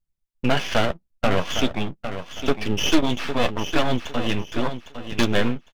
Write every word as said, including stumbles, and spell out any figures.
Massa, alors second, alors stock une seconde fois au quarante-troisième tour, de même,